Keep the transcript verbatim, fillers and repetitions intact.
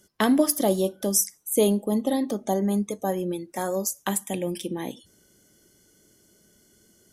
Ambos trayectos se encuentran totalmente pavimentados hasta Lonquimay.